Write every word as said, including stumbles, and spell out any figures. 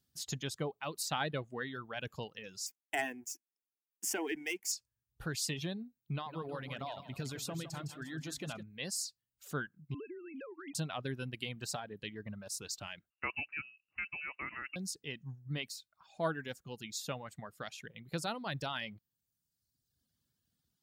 to just go outside of where your reticle is. And so it makes precision not, not rewarding, rewarding at all, at all because there's so many times where you're just going to miss for literally no reason other than the game decided that you're going to miss this time. It makes harder difficulty so much more frustrating because I don't mind dying.